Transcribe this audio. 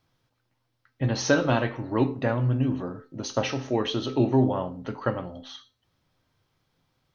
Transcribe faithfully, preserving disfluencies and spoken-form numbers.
In a cinematic rope-down maneuver, the Special Forces overwhelm the criminals.